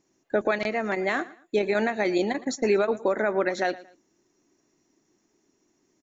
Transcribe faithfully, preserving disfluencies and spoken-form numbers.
que quan érem allà hi hagué una gallina que se li va ocórrer vorejar el